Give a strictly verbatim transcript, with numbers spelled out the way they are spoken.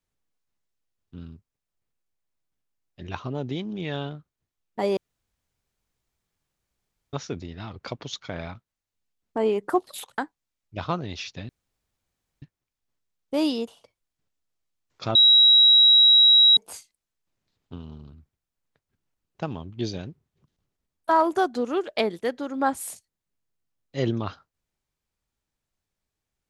Hmm. E, lahana değil mi ya? Hayır, Nasıl değil abi? Kapuska ya. hayır. Kapuska Lahana işte. değil. Kar Evet. Hmm. Tamam, güzel. Dalda durur, elde durmaz. Elma.